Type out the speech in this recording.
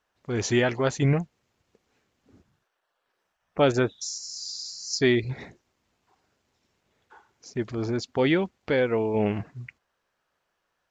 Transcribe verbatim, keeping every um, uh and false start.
Pues sí, algo así, ¿no? Pues es, sí, sí, pues es pollo, pero